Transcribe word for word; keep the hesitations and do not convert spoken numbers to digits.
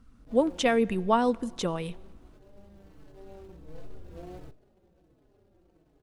Won't Jerry be wild with joy?